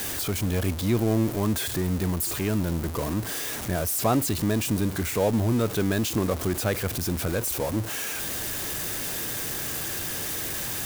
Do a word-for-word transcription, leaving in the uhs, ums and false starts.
zwischen der Regierung und den Demonstrierenden begonnen. Mehr als zwanzig Menschen sind gestorben, hunderte Menschen und auch Polizeikräfte sind verletzt worden.